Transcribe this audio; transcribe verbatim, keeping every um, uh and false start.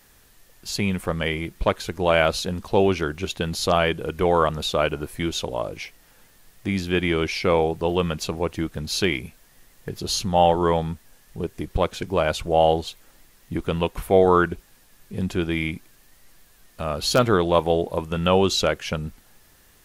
seen from a plexiglass enclosure just inside a door on the side of the fuselage. These videos show the limits of what you can see. It's a small room with the plexiglass walls. You can look forward into the uh, center level of the nose section,